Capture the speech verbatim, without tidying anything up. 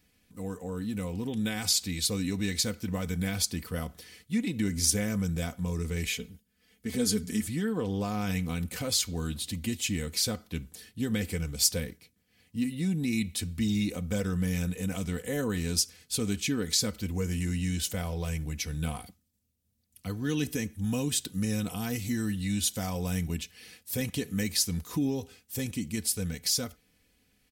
or, or, you know, a little nasty so that you'll be accepted by the nasty crowd. You need to examine that motivation. Because if, if you're relying on cuss words to get you accepted, you're making a mistake. You, you need to be a better man in other areas so that you're accepted whether you use foul language or not. I really think most men I hear use foul language think it makes them cool, think it gets them accepted.